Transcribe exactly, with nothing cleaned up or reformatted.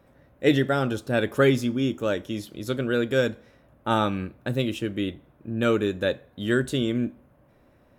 A J Brown just had a crazy week. Like, he's he's looking really good. Um, I think it should be noted that your team